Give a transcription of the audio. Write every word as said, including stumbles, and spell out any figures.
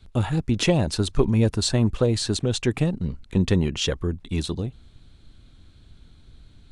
"A happy chance has put me at the same place as Mister Kenton," continued Shepard easily.